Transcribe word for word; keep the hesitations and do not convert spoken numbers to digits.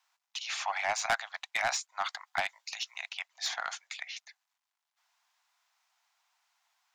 Die Vorhersage wird erst nach dem eigentlichen Ergebnis veröffentlicht.